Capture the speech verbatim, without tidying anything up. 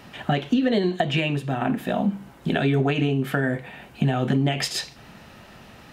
Like, even in a James Bond film, you know, you're waiting for, you know, the next